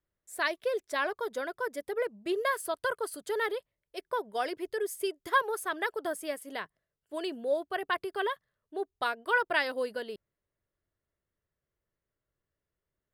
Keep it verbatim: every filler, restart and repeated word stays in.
Cycle ଚାଳକ ଜଣକ ଯେତେବେଳେ ବିନା ସତର୍କ ସୂଚନାରେ ଏକ ଗଳି ଭିତରୁ ସିଧା ମୋ ସାମ୍ନାକୁ ଧସି ଆସିଲା, ପୁଣି ମୋ ଉପରେ ପାଟି କଲା, ମୁଁ ପାଗଳ ପ୍ରାୟ ହୋଇଗଲି।